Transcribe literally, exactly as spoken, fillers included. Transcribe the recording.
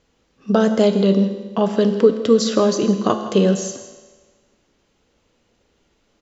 Bartenders often put two straws in cocktails.